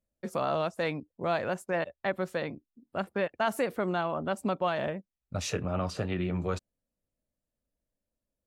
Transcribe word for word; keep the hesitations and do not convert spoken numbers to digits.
I think, right, that's it, everything. That's it. That's it from now on. That's my bio. That's it, man. I'll send you the invoice.